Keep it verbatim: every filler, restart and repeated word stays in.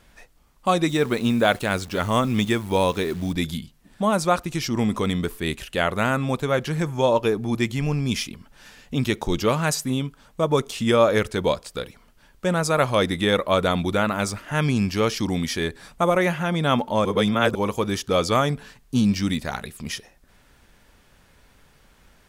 هایدگر به این درک از جهان میگه واقع بودگی. ما از وقتی که شروع میکنیم به فکر کردن متوجه واقع بودگیمون میشیم، اینکه کجا هستیم و با کیا ارتباط داریم. به نظر هایدگر آدم بودن از همین جا شروع میشه و برای همینم با این قول خودش دازاین اینجوری تعریف میشه: